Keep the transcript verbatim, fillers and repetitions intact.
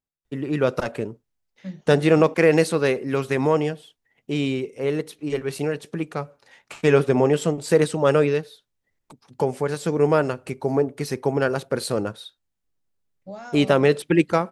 y, y lo ataquen. Tanjiro no cree en eso de los demonios y, él, ex- y el vecino le explica que los demonios son seres humanoides con fuerza sobrehumana que, comen, que se comen a las personas. Y Wow. también explica